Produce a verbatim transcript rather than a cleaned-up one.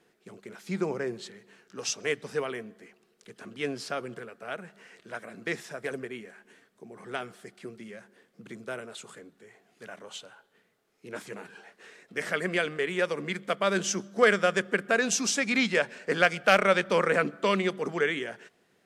Y aunque nacido en Orense, los sonetos de Valente, que también saben relatar la grandeza de Almería, como los lances que un día brindaran a su gente de la rosa y nacional. Déjale mi Almería dormir tapada en sus cuerdas, despertar en sus seguirillas, en la guitarra de Torres Antonio por bulería.